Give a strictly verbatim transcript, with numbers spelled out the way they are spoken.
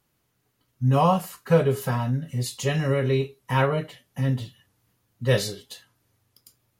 North Kurdufan is generally arid and desert.